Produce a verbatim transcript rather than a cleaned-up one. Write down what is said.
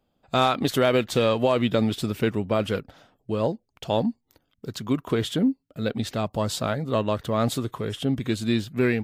Uh, Mister Abbott, uh, why have you done this to the federal budget? Well, Tom, that's a good question. And let me start by saying that I'd like to answer the question because it is very